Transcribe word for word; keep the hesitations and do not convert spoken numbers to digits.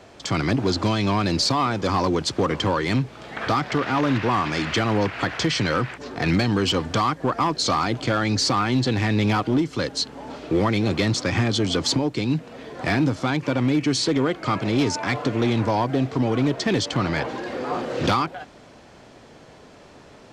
Tournament was going on inside the Hollywood Sportatorium. Doctor Alan Blum, a general practitioner, and members of D O C were outside carrying signs and handing out leaflets, warning against the hazards of smoking and the fact that a major cigarette company is actively involved in promoting a tennis tournament. D O C